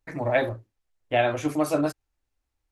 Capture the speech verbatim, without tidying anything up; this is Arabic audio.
مرعبه. يعني انا بشوف مثلا ناس